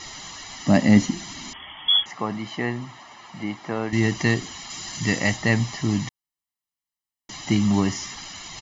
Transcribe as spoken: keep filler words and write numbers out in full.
But as conditions deteriorated, the attempt to make things worse.